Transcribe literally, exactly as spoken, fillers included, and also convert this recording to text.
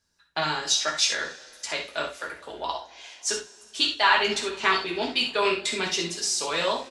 uh, structure type of vertical wall. So keep that into account. We won't be going too much into soil